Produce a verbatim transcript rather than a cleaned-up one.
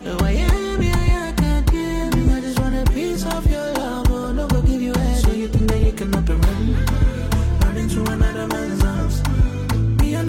The way I am, yeah, I can't give you. I just want a piece of your love, oh, no go give you head. So you think that you can up and run, run into another man's arms. Me, I